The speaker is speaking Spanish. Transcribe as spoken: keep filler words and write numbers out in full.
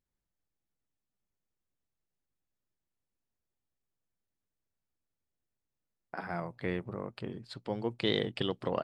Ah, ok, bro, ok. Supongo que, que lo probaré.